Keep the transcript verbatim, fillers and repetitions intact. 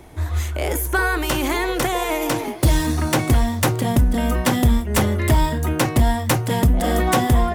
Es pa' mi gente.